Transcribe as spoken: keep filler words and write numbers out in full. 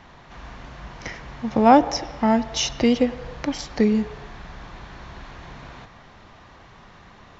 влад а четыре пустые